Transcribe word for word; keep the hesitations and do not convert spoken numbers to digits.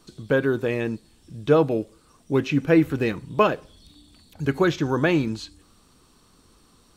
better than double what you pay for them. But the question remains,